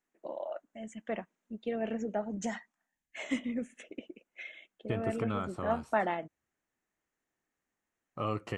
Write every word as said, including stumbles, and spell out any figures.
Oh, me desespera y quiero ver resultados ya. Sí, quiero ver Sientes que los no das resultados abasto. para... Ok,